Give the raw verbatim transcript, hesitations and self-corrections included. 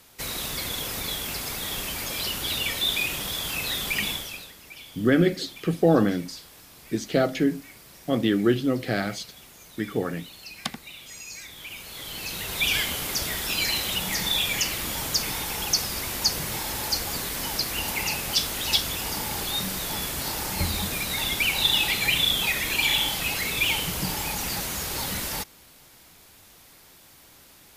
Remick's performance is captured on the original cast recording.